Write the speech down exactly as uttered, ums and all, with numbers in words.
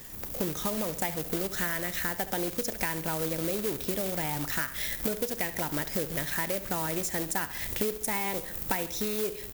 ขุ่นข้องหมองใจของคุณลูกค้านะคะแต่ตอนนี้ผู้จัดการเรายังไม่อยู่ที่โรงแรมค่ะเมื่อผู้จัดการกลับมาถึงนะคะเรียบร้อยดิฉันจะรีบแจ้งไปที่